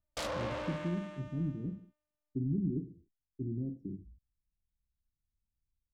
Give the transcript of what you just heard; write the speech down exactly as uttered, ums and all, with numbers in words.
City in Hamburg, in Munich in die Nordsee.